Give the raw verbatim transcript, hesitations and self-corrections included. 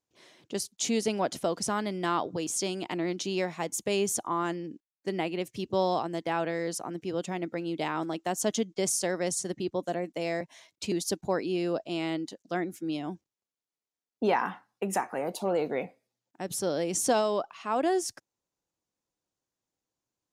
just choosing what to focus on and not wasting energy or headspace on the negative people, on the doubters, on the people trying to bring you down. Like, that's such a disservice to the people that are there to support you and learn from you. Yeah, exactly. I totally agree. Absolutely. So how does